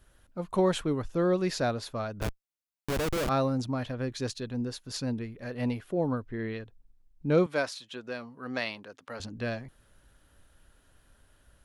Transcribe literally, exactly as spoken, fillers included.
Of course, we were thoroughly satisfied that whatever islands might have existed in this vicinity at any former period, no vestige of them remained at the present day.